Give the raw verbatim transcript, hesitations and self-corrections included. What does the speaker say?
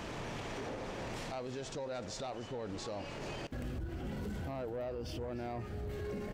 I was just told I had to stop recording, so. All right, we're out of the store now.